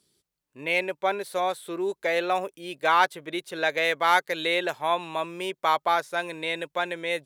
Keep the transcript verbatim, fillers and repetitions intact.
नेनपनसँ सुरुह कयलहुँ ई गाछ वृक्ष लगयबाक लेल हम मम्मी पापा सङ्ग नेनपनमे